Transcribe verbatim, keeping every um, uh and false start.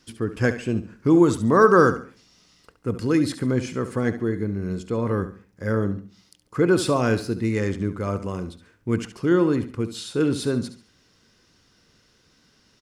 protection, who was murdered. The police commissioner, Frank Regan, and his daughter, Erin, criticized the D A's new guidelines, which clearly puts citizens